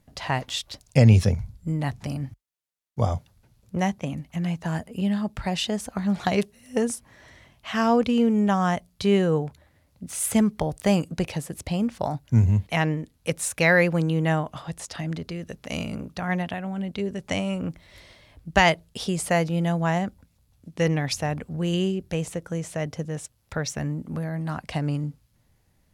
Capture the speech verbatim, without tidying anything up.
touched anything. Nothing. Wow. Nothing. And I thought, you know how precious our life is? How do you not do simple things? Because it's painful. Mm-hmm. And it's scary when you know, oh, it's time to do the thing. Darn it, I don't want to do the thing. But he said, you know what? The nurse said, we basically said to this person, we're not coming